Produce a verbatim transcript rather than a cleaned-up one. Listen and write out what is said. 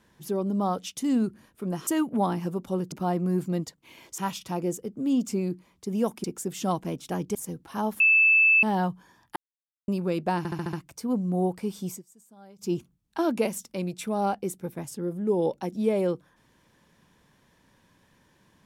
are on the march too, from the So Why Have a Politipie movement. Hashtaggers at Me Too to the optics of sharp-edged ideas so powerful now, and any way back to a more cohesive society. Our guest, Amy Chua, is Professor of Law at Yale.